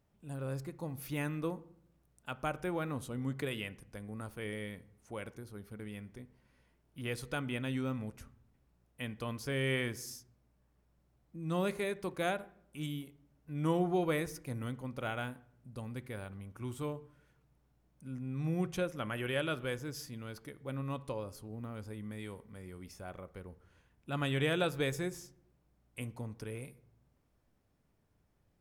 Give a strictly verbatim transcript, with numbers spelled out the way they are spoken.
La verdad es que confiando, aparte, bueno, soy muy creyente, tengo una fe fuerte, soy ferviente, y eso también ayuda mucho. Entonces, no dejé de tocar y no hubo vez que no encontrara dónde quedarme. Incluso muchas, la mayoría de las veces, si no es que, bueno, no todas, hubo una vez ahí medio, medio bizarra, pero la mayoría de las veces encontré